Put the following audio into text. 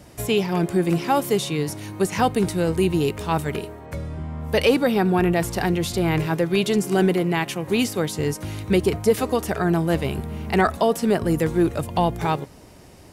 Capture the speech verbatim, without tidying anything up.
see how improving health issues was helping to alleviate poverty. But Abraham wanted us to understand how the region's limited natural resources make it difficult to earn a living and are ultimately the root of all problems.